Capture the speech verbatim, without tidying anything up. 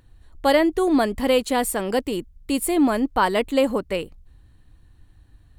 परंतु मंथरेच्या संगतीत तिचे मन पालटले होते.